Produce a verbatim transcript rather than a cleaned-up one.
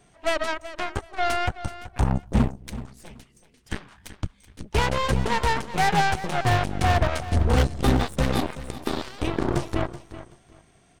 Get up to the floor. Get up, get up, get up, get up, get up.